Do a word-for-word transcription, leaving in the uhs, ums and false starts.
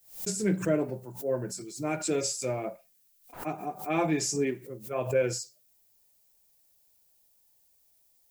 Just an incredible performance. It was not just uh, obviously Valdez